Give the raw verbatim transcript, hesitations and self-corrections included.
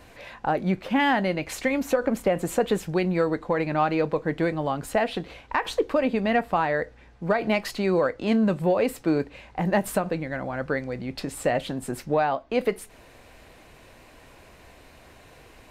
Uh, you can, in extreme circumstances, such as when you're recording an audiobook or doing a long session, actually put a humidifier right next to you or in the voice booth, and that's something you're going to want to bring with you to sessions as well. If it's